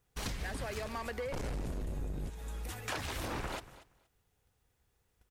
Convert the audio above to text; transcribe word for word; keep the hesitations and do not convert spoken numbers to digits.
That's why your mama dead.